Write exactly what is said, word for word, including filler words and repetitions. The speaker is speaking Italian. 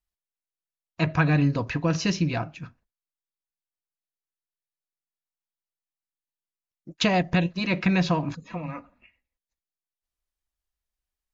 e pagare il doppio, qualsiasi viaggio. Cioè, per dire che ne so, facciamo una...